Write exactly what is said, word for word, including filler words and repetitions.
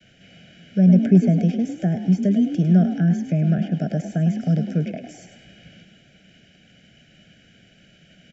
When the presentation started, Mister Lee did not ask very much about the science or the projects.